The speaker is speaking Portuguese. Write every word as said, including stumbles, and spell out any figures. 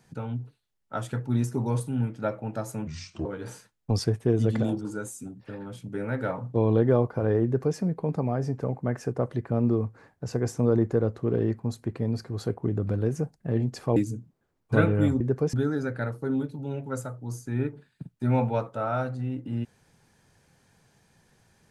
Então, acho que é por isso que eu gosto muito da contação de histórias Com e certeza, de cara. livros assim. Então, eu acho bem legal. Pô, legal, cara. E depois você me conta mais, então, como é que você está aplicando essa questão da literatura aí com os pequenos que você cuida, beleza? Aí a gente se fala. Beleza. Valeu. Tranquilo. E depois. Beleza, cara. Foi muito bom conversar com você. Tenha uma boa tarde e